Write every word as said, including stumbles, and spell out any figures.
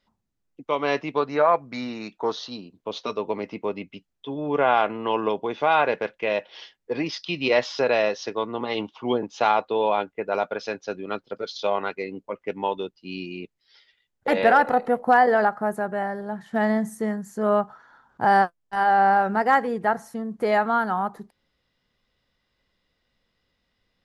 Come tipo di hobby, così, impostato come tipo di pittura, non lo puoi fare perché rischi di essere, secondo me, influenzato anche dalla presenza di un'altra persona che in qualche modo ti... Eh, però è eh, proprio quello la cosa bella, cioè nel senso, eh, eh, magari darsi un tema, no?